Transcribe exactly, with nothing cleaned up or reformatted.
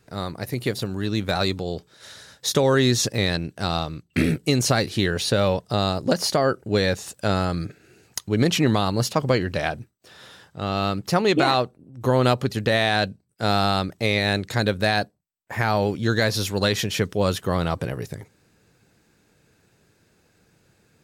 Um, I think you have some really valuable stories and um, insight here. So uh, let's start with, um, we mentioned your mom. Let's talk about your dad. Um, tell me about yeah. growing up with your dad um, and kind of that, how your guys' relationship was growing up and everything.